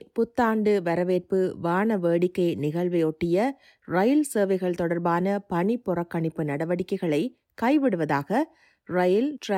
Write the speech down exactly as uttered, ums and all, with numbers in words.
புத்தாண்டு வரவேற்பு வான வேடிக்கை நிகழ்வையொட்டிய ரயில் சேவைகள் தொடர்பான பணி புறக்கணிப்பு நடவடிக்கைகளை கைவிடுவதாக ரயில்